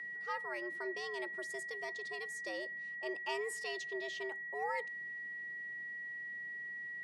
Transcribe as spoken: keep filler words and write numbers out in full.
recovering from being in a persistent vegetative state, an end-stage condition, or a